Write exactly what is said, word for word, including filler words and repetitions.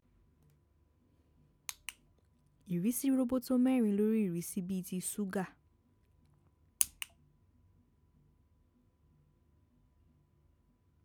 Ìrísí roboto mẹ́rin lórí ìrísí bíi ti ṣúgà.